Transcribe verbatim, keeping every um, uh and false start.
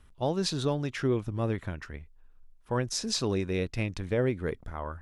All this is only true of the mother country, for in Sicily they attained to very great power,